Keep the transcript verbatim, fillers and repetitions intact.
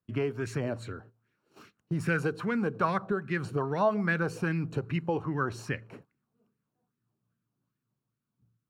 He gave this answer. He says, it's when the doctor gives the wrong medicine to people who are sick.